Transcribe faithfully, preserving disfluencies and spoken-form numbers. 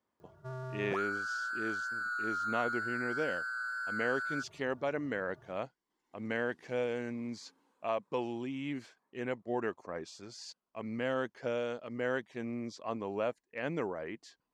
is is is neither here nor there. Americans care about America. Americans uh, believe in a border crisis. America, Americans on the left and the right